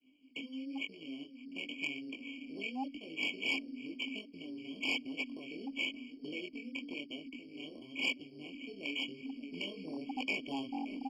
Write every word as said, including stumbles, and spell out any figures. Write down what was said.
Living together can know us in isolation, no more forever.